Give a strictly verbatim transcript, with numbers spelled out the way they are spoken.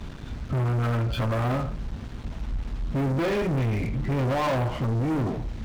Uh, Salah, you bade me give all from you.